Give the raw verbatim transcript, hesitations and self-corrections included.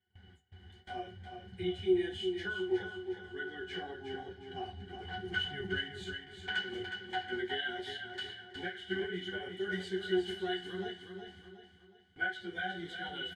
eighteen inch turbo, regular turbo top, new brakes, and the gas. Next to it, he's got a thirty-six inch flank grill. Next to that, he's got a